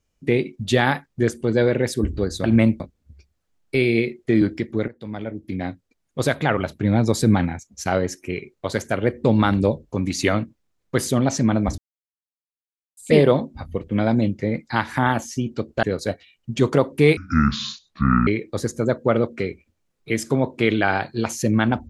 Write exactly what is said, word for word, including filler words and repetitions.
de ya después de haber resuelto eso, alimento, eh, te digo que puedes retomar la rutina. O sea, claro, las primeras dos semanas, sabes que, o sea, estar retomando condición, pues son las semanas más. Sí, Pero afortunadamente, ajá, sí, total. O sea, yo creo que, eh, o sea, estás de acuerdo que es como que la, la semana